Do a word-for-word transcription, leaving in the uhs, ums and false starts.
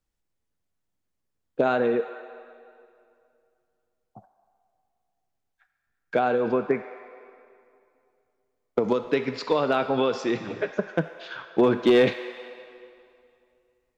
Cara, eu, cara, eu vou ter, eu vou ter que discordar com você, porque